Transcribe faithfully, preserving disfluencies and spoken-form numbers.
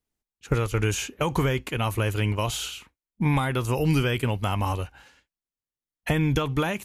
Zodat er dus elke week een aflevering was, maar dat we om de week een opname hadden. En dat blijkt